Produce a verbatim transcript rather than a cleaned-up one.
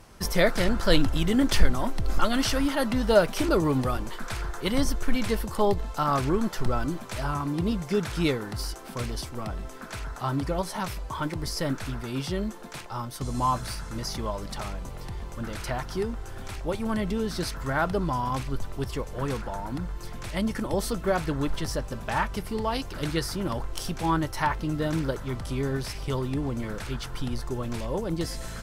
This is Terrakin playing Eden Eternal. I'm going to show you how to do the Kimba room run. It is a pretty difficult uh, room to run. Um, you need good gears for this run. Um, you can also have one hundred percent evasion, um, so the mobs miss you all the time when they attack you. What you want to do is just grab the mob with, with your oil bomb, and you can also grab the witches at the back if you like, and just, you know, keep on attacking them, let your gears heal you when your H P is going low, and just